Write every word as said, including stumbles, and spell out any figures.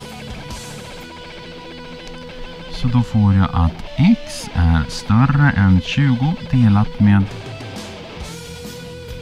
Så då får jag att x är större än tjugo delat med